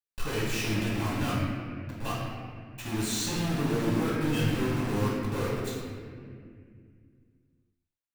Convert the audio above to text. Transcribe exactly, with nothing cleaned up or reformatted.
Craig she did not know, but she was sitting below working at her door closed.